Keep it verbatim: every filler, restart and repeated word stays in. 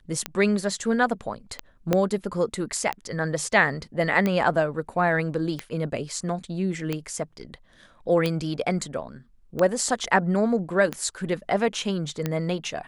This brings us to another point, more difficult to accept and understand than any other, requiring belief in a base not usually accepted, or indeed entered on, whether such abnormal growths could have ever changed in their nature.